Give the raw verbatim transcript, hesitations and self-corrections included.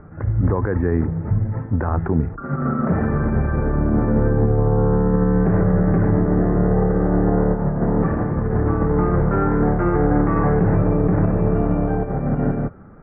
Događaji, datumi.